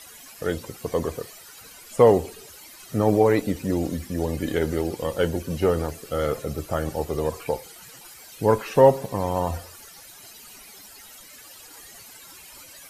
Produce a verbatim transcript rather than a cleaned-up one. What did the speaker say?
registered photographers. So no worry if you if you won't be able uh, able to join us uh, at the time of the workshop. Workshop uh,